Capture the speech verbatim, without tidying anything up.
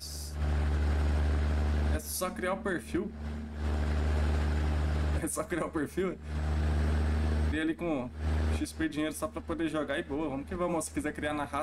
É só criar o perfil. É só criar o perfil. Cria ali com X P dinheiro só pra poder jogar e boa. Vamos que vamos. Se quiser criar na raça.